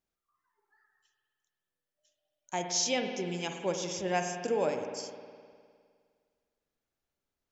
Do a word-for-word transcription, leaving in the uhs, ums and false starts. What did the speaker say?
А чем ты меня хочешь расстроить?